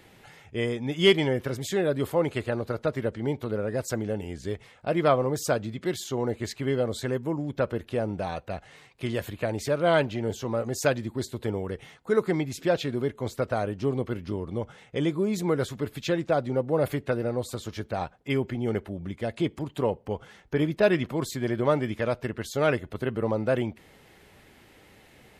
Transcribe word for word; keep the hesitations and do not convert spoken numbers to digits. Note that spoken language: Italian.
Eh, ieri nelle trasmissioni radiofoniche che hanno trattato il rapimento della ragazza milanese arrivavano messaggi di persone che scrivevano se l'è voluta perché è andata, che gli africani si arrangino, insomma messaggi di questo tenore. Quello che mi dispiace di dover constatare giorno per giorno è l'egoismo e la superficialità di una buona fetta della nostra società e opinione pubblica che purtroppo, per evitare di porsi delle domande di carattere personale che potrebbero mandare in